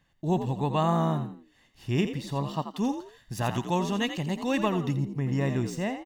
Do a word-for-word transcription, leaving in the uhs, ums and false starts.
অ' ভগৱান, সেই পিছল সাপটোক যাদুকৰজনে কেনেকৈ বাৰু ডিঙিত মেৰিয়াই লৈছে?